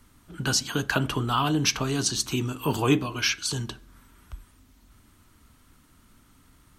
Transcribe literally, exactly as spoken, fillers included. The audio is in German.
dass ihre kantonalen Steuersysteme räuberisch sind.